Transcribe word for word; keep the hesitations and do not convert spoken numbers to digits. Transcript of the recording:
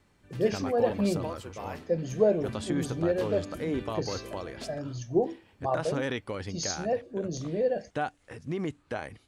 Tämä kolmas salaisuuslaji, jota syystä tai toisesta ei vaan voi paljastaa. Ja tässä on erikoisin käänne. Tää, nimittäin